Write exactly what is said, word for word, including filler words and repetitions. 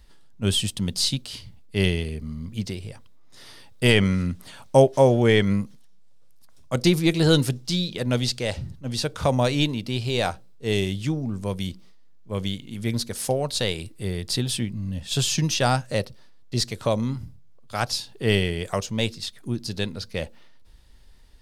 noget systematik øh, i det her. Øh, og og, øh, og det er i virkeligheden fordi, at når vi, skal, når vi så kommer ind i det her øh, hjul, hvor vi, hvor vi i virkeligheden skal foretage øh, tilsynene, så synes jeg, at det skal komme ret øh, automatisk ud til den, der skal